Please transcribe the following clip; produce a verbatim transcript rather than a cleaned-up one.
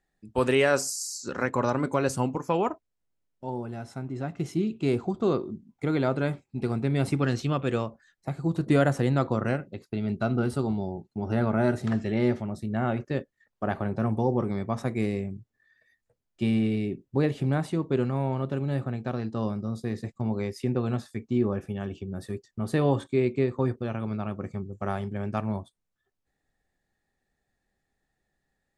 ¿Podrías recordarme cuáles son, por favor? Hola Santi, ¿sabes que sí? Que justo, creo que la otra vez te conté medio así por encima, pero ¿sabes que justo estoy ahora saliendo a correr, experimentando eso como, como salir a correr sin el teléfono, sin nada, ¿viste? Para desconectar un poco porque me pasa que, que voy al gimnasio, pero no, no termino de desconectar del todo, entonces es como que siento que no es efectivo al final el gimnasio, ¿viste? No sé vos, ¿qué, qué hobbies podrías recomendarme, por ejemplo, para implementar nuevos?